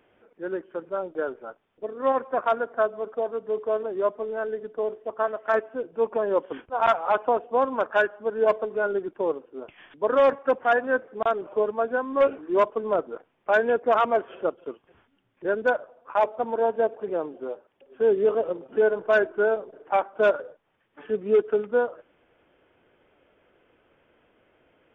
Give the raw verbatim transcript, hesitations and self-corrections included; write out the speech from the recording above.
Elektrdan gazdan. Birorta hali tadbirkorni do'koni yopilganligi to'g'risida qani qaysi do'kon yopildi? Asos bormi? Qaysi bir yopilganligi to'g'risida? Birorta paynet men ko'rmaganman, yopilmadi. Paynetlar hammasi ishlab turibdi. Endi xalqqa murojaat qilganmiz. Shu yig'im terim payti paxta pishib yetildi.